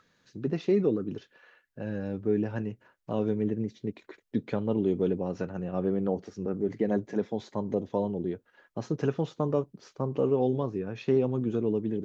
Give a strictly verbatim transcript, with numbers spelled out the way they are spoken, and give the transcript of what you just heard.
Bir de şey de olabilir. Ee, böyle hani A V M'lerin içindeki küçük dükkanlar oluyor böyle bazen, hani A V M'nin ortasında böyle genelde telefon standları falan oluyor. Aslında telefon standart standları olmaz ya. Şey ama güzel olabilir.